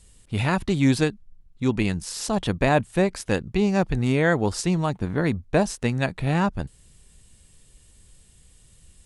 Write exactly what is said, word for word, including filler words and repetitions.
You have to use it. You'll be in such a bad fix that being up in the air will seem like the very best thing that could happen.